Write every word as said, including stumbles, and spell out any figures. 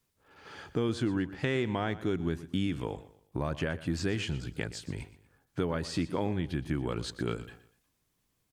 Those who repay my good with evil lodge accusations against me, though I seek only to do what is good.